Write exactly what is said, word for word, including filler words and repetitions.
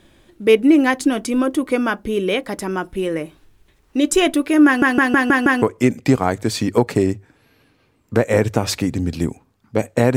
Bed ni ng'atno timo tuke mapile kata mapile. Nitie tuke mang... Gå ind direkte og sige, okay, hvad er det, der er sket i mit liv? Hvad er det?